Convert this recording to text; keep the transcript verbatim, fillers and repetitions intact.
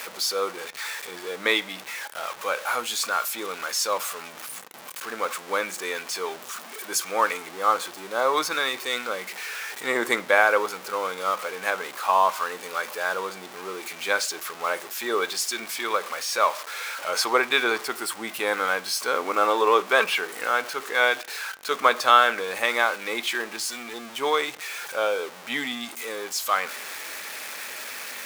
episode, it, it maybe, uh, but I was just not feeling myself from pretty much Wednesday until this morning, to be honest with you. Now, it wasn't anything like, anything bad. I wasn't throwing up. I didn't have any cough or anything like that. I wasn't even really congested from what I could feel. It just didn't feel like myself. Uh, so what I did is I took this weekend and I just uh, went on a little adventure. You know, I took uh, took my time to hang out in nature and just enjoy uh, beauty in its finest.